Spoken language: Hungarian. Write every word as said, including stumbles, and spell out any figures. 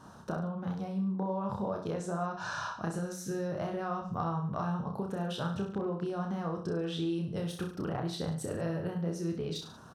tanulmányaimból, hogy ez a, az, az erre a, a, a kulturális antropológia, a neotörzsi strukturális rendszer, rendeződést